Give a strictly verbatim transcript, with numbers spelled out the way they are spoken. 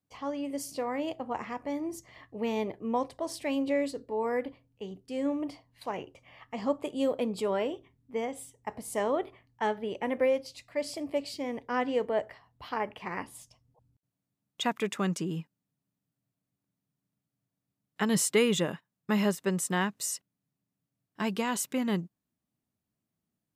tell you the story of what happens when multiple strangers board a doomed flight. I hope that you enjoy this episode of the Unabridged Christian Fiction Audiobook Podcast. Chapter twenty. "Anastasia," my husband snaps. I gasp in a